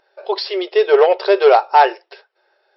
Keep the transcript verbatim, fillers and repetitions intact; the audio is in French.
à proximité de l'entrée de la halte.